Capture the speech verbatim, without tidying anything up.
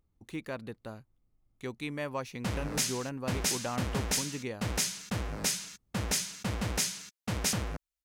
ਦੁਖੀ ਕਰ ਦਿੱਤਾ ਕਿਉਂਕਿ ਮੈਂ ਵਾਸ਼ਿੰਗਟਨ ਨੂੰ ਜੋੜਨ ਵਾਲੀ ਉਡਾਣ ਤੋਂ ਖੁੰਝ ਗਿਆ।